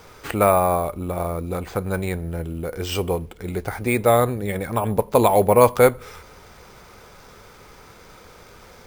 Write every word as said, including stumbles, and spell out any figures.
للفنانين الجدد اللي تحديدا يعني انا عم بطلع وبراقب